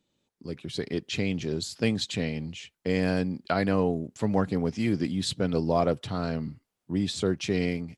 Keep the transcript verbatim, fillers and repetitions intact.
like you're saying, it changes, things change. And I know from working with you that you spend a lot of time researching